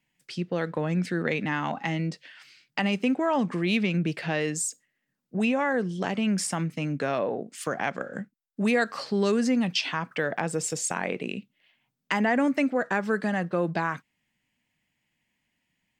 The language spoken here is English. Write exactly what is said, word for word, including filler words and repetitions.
people are going through right now. And, and I think we're all grieving because we are letting something go forever. We are closing a chapter as a society. And I don't think we're ever going to go back.